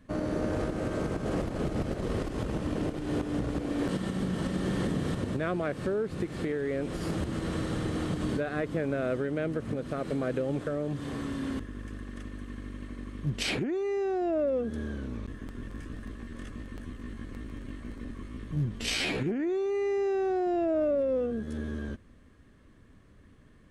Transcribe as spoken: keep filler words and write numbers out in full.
Now my first experience that I can uh, remember from the top of my Dome Chrome. Chill! Chill!